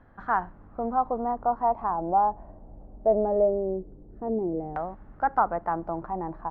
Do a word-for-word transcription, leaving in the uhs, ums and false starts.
ค่ะคุณพ่อคุณแม่ก็แค่ถามว่าเป็นมะเร็งขั้นไหนแล้วก็ตอบไปตามตรงแค่นั้นค่ะ